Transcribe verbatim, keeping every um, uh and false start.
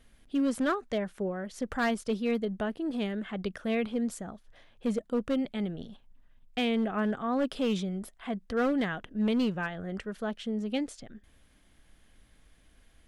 He was not, therefore, surprised to hear that Buckingham had declared himself his open enemy, and on all occasions had thrown out many violent reflections against him.